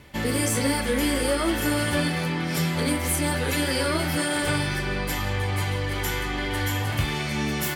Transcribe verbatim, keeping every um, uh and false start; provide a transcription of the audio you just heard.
But is it ever really over? And if it's never really over,